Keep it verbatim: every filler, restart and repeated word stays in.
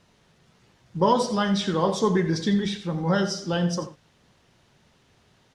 Bowes lines should also be distinguished from Mohs lines of